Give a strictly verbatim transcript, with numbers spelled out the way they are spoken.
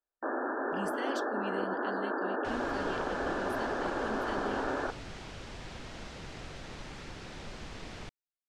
Giza eskubideen aldeko ekintzaile eta gizarte ekintzailea